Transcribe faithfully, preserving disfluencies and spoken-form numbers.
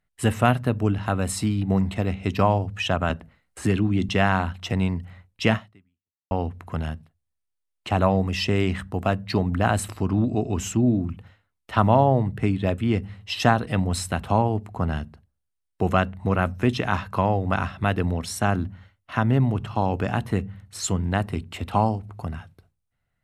ز فرط بوالهوسی منکر حجاب شود، ز روی جهل چنین جهد بی‌حساب کند. کلام شیخ بود جمله از فروع و اصول، تمام پیروی شرع مستطاب کند. بود مروج احکام احمد مرسل، همه متابعت سنت کتاب کند.